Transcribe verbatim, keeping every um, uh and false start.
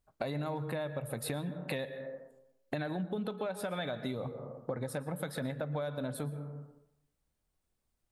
Hay una búsqueda de perfección que en algún punto puede ser negativo, porque ser perfeccionista puede tener sus